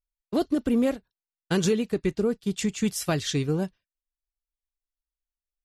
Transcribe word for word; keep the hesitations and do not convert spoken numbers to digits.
Вот, например, Анжелика Петрокки чуть-чуть сфальшивила.